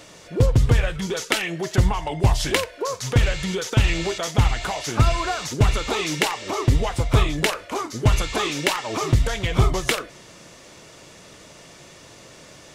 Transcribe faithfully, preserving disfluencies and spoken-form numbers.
Better do that thing with your mama washing. Better do that thing with a lot of caution. Watch a thing wobble, watch a thing work, watch a thing waddle, bang it look berserk.